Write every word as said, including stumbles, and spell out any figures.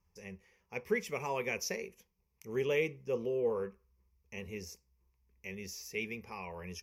And I preached about how I got saved, relayed the Lord and his and his saving power and his